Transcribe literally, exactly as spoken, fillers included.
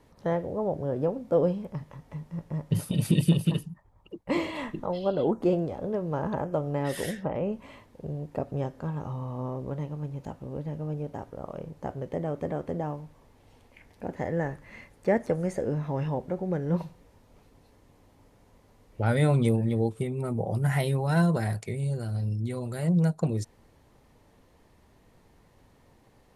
Ta cũng có một người giống tôi. Không có đủ kiên nhẫn nên mà hả, tuần nào cũng phải cập nhật coi là ồ bữa nay có bao nhiêu tập rồi, bữa nay có bao nhiêu tập rồi, tập này tới đâu tới đâu tới đâu. Có thể là chết trong cái sự hồi hộp đó của mình luôn. Bà biết không, nhiều nhiều bộ phim bộ nó hay quá bà, kiểu như là vô cái nó có mười